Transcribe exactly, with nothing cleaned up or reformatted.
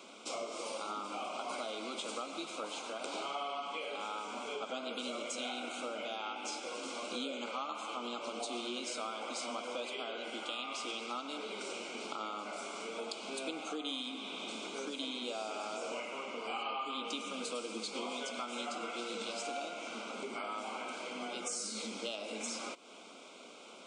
Um, I play wheelchair rugby for Australia. Um, I've only been in the team for about a year and a half, coming up on two years, so this is my first Paralympic Games here in London. Um, it's been pretty, pretty, uh, pretty different sort of experience coming into the village yesterday. Um, it's, yeah, it's...